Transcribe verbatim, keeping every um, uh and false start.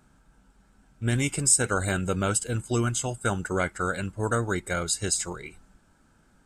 Many consider him the most influential film director in Puerto Rico's history.